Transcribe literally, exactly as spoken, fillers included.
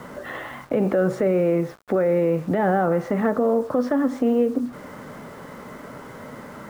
Entonces, pues nada, a veces hago cosas así